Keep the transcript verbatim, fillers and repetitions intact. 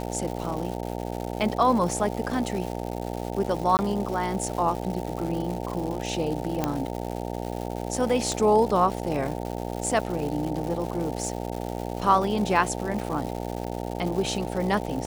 said Polly, "and almost like the country," with a longing glance off into the green, cool shade beyond. So they strolled off there, separating into little groups, Polly and Jasper in front, and wishing for nothing